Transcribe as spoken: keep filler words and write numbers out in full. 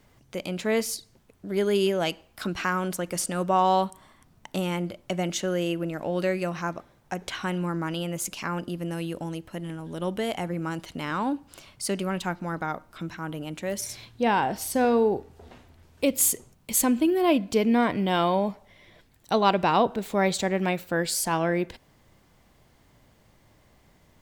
the interest really like compounds like a snowball, and eventually when you're older you'll have a ton more money in this account even though you only put in a little bit every month now. So do you want to talk more about compounding interest? Yeah, so it's something that I did not know a lot about before I started my first salary.